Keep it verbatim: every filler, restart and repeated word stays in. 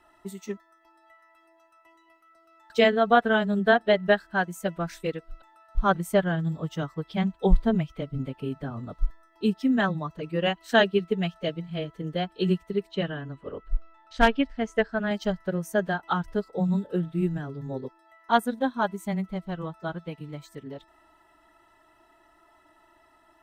yüz üçü. Cəlilabad rayonunda bədbəxt hadisə baş verib. Hadisə rayonun Ocaqlı kənd orta məktəbində qeydə alınıb. İlkin məlumata görə şagirdi məktəbin həyətində elektrik cərəyanı vurub. Şagird xəstəxanaya çatdırılsa da artıq onun öldüyü məlum olub. Hazırda hadisənin təfərrüatları dəqiqləşdirilir.